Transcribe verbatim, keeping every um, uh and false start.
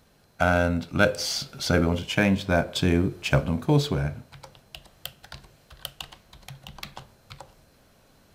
and let's say we want to change that to Cheltenham Courseware.